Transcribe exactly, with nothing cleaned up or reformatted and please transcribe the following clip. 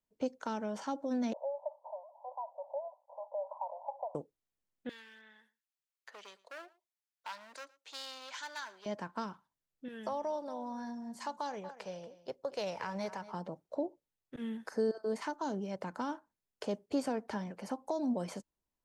커피가루 사분의 일 스푼 해 가지고 두 개 가루 섞어 음. 그리고 만두피 하나 위에다가 음. 썰어 놓은 사과를 이렇게 예쁘게 안에다가 넣고 음. 그 사과 위에다가 계피 설탕 이렇게 섞어 놓은 거 있었